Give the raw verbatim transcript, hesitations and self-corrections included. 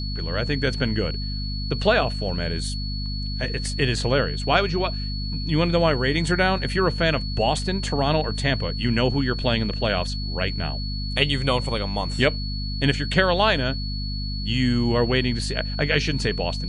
popular. I think that's been good. The playoff format is it's it is hilarious. Why would you want you want to know why ratings are down? If you're a fan of Boston, Toronto, or Tampa, you know who you're playing in the playoffs right now. And you've known for like a month. Yep. And if you're Carolina, you are waiting to see. I, I shouldn't say Boston.